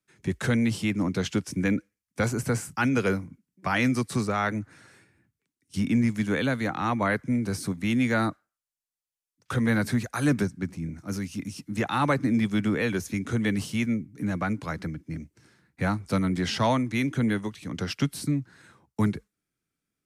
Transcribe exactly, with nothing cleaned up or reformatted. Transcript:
Wir können nicht jeden unterstützen, denn das ist das andere Bein sozusagen. Je individueller wir arbeiten, desto weniger können wir natürlich alle bedienen. Also ich, wir arbeiten individuell, deswegen können wir nicht jeden in der Bandbreite mitnehmen. Ja, sondern wir schauen, wen können wir wirklich unterstützen und